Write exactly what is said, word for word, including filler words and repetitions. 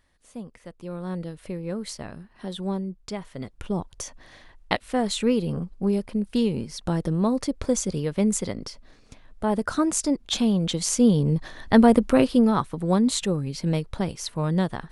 think that the Orlando Furioso has one definite plot. At first reading, we are confused by the multiplicity of incident, by the constant change of scene, and by the breaking off of one story to make place for another.